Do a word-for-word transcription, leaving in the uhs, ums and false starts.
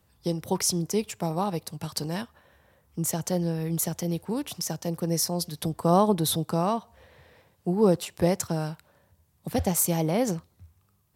Il y a une proximité que tu peux avoir avec ton partenaire, une certaine, une certaine écoute, une certaine connaissance de ton corps, de son corps, où euh, tu peux être euh, en fait assez à l'aise